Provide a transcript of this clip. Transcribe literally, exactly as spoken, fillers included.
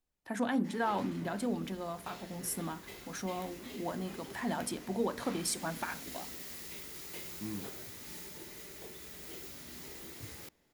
他说：“哎，你知道你了解我们这个法国公司吗？”我说：“我那个不太了解，不过我特别喜欢法国。” 嗯。